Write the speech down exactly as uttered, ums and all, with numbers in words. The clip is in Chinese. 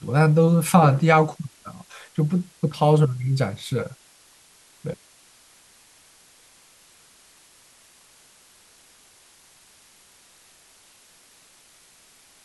图，但都是放在地下库里的啊，就不不掏出来给你展示。对，